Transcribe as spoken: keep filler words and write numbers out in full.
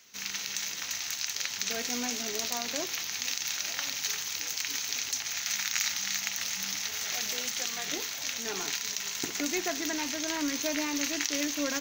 दो चम्मच धनिया पाउडर और दो चम्मच नमक। क्योंकि सब्ज़ी बनाते समय हमेशा ध्यान रखें तेल थोड़ा